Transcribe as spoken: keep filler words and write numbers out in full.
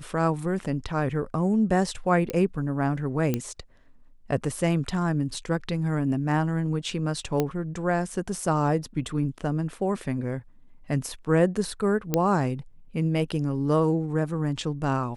Frau Wirthin tied her own best white apron around her waist, at the same time instructing her in the manner in which she must hold her dress at the sides between thumb and forefinger, and spread the skirt wide in making a low reverential bow.